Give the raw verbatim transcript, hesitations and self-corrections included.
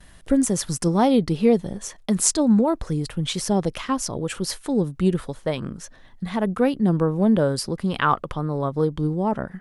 Princess was delighted to hear this, and still more pleased when she saw the castle, which was full of beautiful things, and had a great number of windows looking out upon the lovely blue water.